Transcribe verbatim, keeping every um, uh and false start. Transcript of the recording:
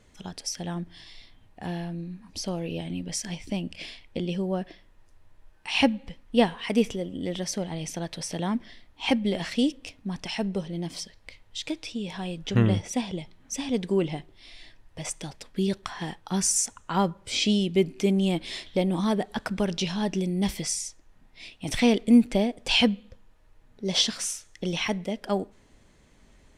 الصلاة والسلام um, I'm sorry يعني بس I think اللي هو حب يا حديث للرسول عليه الصلاة والسلام حب لأخيك ما تحبه لنفسك. إيش قد هي هاي الجملة م. سهلة سهلة تقولها بس تطبيقها أصعب شيء بالدنيا لأنه هذا أكبر جهاد للنفس. يعني تخيل أنت تحب للشخص اللي حدك أو